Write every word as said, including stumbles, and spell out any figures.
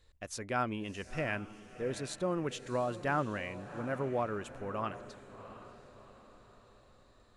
At Sagami in Japan, there is a stone which draws down rain whenever water is poured on it.